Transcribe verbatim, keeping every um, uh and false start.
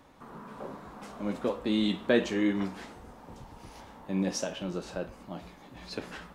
And we've got the bedroom in this section, as I said. Like, so